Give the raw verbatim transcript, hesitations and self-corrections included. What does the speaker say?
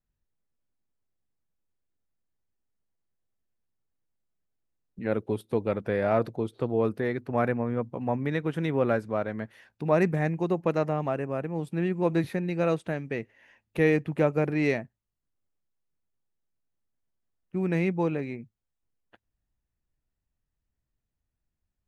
यार कुछ तो करते यार, तो कुछ तो बोलते हैं कि तुम्हारे मम्मी पापा, मम्मी ने कुछ नहीं बोला इस बारे में। तुम्हारी बहन को तो पता था हमारे बारे में, उसने भी कोई ऑब्जेक्शन नहीं करा उस टाइम पे कि तू क्या कर रही है। क्यों नहीं बोलेगी?